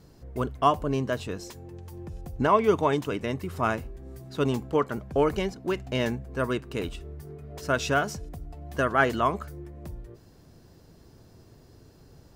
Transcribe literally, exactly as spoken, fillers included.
when opening the chest. Now you're going to identify some important organs within the rib cage, such as the right lung,